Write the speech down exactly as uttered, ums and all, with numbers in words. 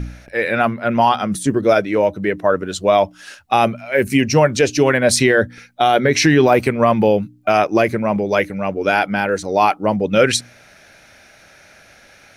And I'm, I'm I'm super glad that you all could be a part of it as well. Um, if you're join, just joining us here, uh, make sure you like and rumble, uh, like and rumble, like and rumble. That matters a lot. Rumble notice.